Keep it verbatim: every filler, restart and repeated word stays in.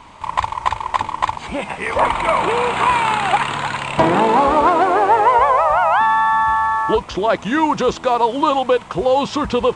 Yeah, here we go! Looks like you just got a little bit closer to the